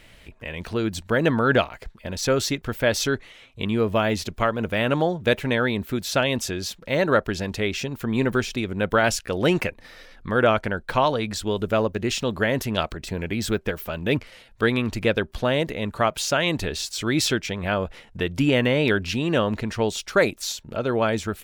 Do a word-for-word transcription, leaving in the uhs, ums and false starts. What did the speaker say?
and includes Brenda Murdoch, an associate professor in U of I's Department of Animal, Veterinary, and Food Sciences, and representation from University of Nebraska-Lincoln. Murdoch and her colleagues will develop additional granting opportunities with their funding, bringing together plant and crop scientists researching how the D N A or genome controls traits, otherwise referred